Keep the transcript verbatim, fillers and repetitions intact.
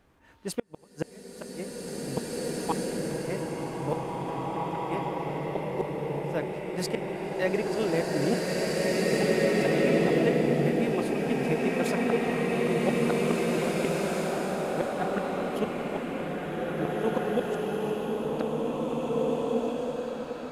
जिसमें बहुत जगह चाहिए, जिसके एग्रीकल्चरल लैंड नहीं अपने मशरूम की खेती कर सकते हैं।